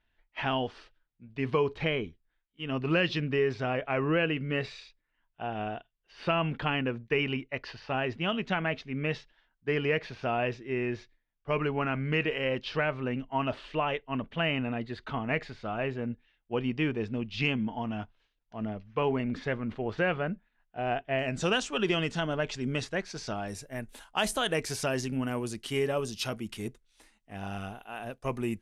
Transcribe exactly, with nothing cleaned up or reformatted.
health devotee. You know, the legend is I, I rarely miss uh, some kind of daily exercise. The only time I actually miss daily exercise is probably when I'm mid-air traveling on a flight on a plane and I just can't exercise. And what do you do? There's no gym on a on a Boeing seven forty-seven. Uh, and so that's really the only time I've actually missed exercise. And I started exercising when I was a kid. I was a chubby kid, uh, I, probably